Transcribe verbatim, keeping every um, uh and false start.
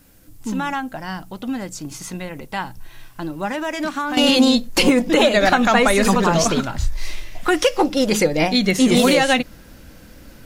つまらんからお友達に勧められたあの我々の繁栄にって言って乾杯することにしています。これ結構いいですよね。いいですね。盛り上がり